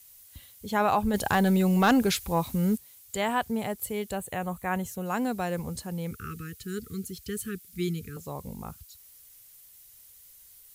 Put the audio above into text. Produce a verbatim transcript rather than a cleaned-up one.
Ich habe auch mit einem jungen Mann gesprochen, der hat mir erzählt, dass er noch gar nicht so lange bei dem Unternehmen arbeitet und sich deshalb weniger Sorgen macht.